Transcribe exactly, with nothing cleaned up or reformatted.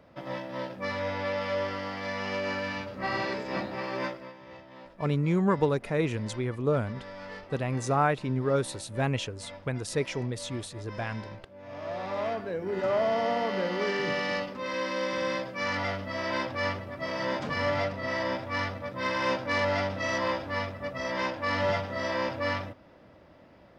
On innumerable occasions we have learned that anxiety neurosis vanishes when the sexual misuse is abandoned.